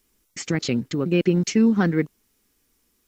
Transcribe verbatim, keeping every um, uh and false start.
stretching to a gaping two hundred.